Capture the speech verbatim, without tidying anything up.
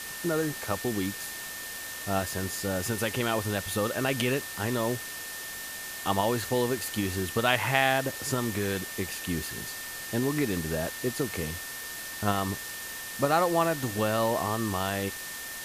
another couple weeks uh, since uh, since I came out with an episode, and I get it. I know I'm always full of excuses, but I had some good excuses, and we'll get into that. It's okay. Um, but I don't want to dwell on my